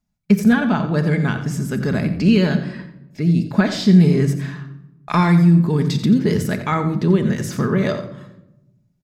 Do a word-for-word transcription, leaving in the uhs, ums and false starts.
It's not about whether or not this is a good idea. The question is, are you going to do this? Like, are we doing this for real?